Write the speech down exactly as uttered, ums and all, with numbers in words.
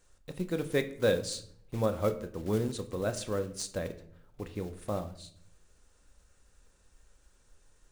If he could effect this, he might hope that the wounds of the lacerated state would heal fast.